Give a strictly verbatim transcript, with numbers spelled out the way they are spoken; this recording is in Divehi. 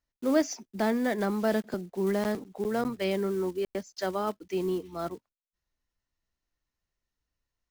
ނުވެސް ދަންނަ ނަންބަރަކަށް ގުޅައިން ގުޅަން ބޭނުން ނުވިޔަސް ޖަވާބު ދިނީ މަރު